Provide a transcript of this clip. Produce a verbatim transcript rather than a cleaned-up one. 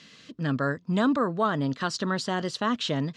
number number one in customer satisfaction,